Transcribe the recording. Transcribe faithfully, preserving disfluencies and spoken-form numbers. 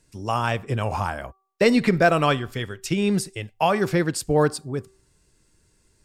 live in Ohio. Then you can bet on all your favorite teams in all your favorite sports with